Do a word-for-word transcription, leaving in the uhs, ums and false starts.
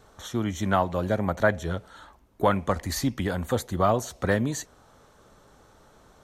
la versió original del llargmetratge quan participi en festivals, premis